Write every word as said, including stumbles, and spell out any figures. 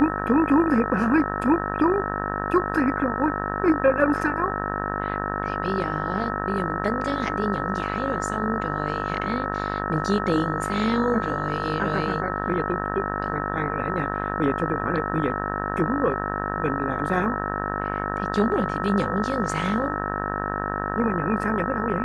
Trúng trúng thiệt bà ơi, trúng trúng trúng thiệt rồi. Bây giờ làm sao? Thì bây giờ bây giờ mình tính kế hoạch đi nhận giải rồi xong rồi hả, mình chi tiền sao rồi à, rồi khoan, khoan, khoan. Bây giờ tôi tôi khoan khoan lại nha. Bây giờ cho tôi hỏi là bây giờ trúng rồi mình làm sao? Thì trúng rồi thì đi nhận chứ làm sao. Nhưng mà nhận sao, nhận ở đâu vậy?